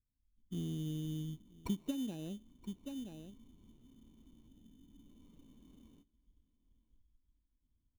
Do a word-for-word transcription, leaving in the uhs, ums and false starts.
음, 비싼가요? 비싼가요?